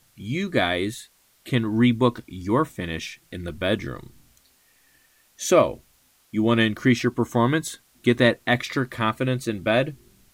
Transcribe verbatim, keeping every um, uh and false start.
you guys can rebook your finish in the bedroom. So, you want to increase your performance? Get that extra confidence in bed?